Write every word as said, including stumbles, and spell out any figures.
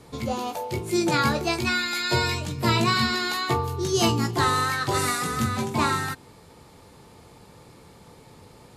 素直じゃないから言えなかった。